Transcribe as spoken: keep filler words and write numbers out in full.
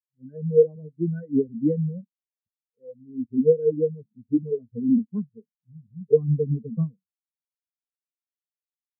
Una vez me dio la vacuna y el viernes eh, mi señora y yo nos pusimos la segunda fase, uh-huh. cuando me tocaba.